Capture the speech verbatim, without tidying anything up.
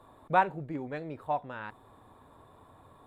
บ้านครูบิวแม่งมีคอกม้า